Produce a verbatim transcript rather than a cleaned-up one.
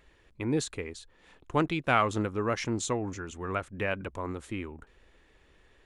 In this case, twenty thousand of the Russian soldiers were left dead upon the field.